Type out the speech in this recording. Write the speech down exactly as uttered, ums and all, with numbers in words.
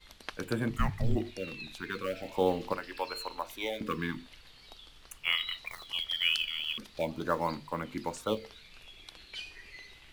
Este sentido, bueno, sé que trabajas con, con equipos de formación, también está implicado con, con equipos C E O.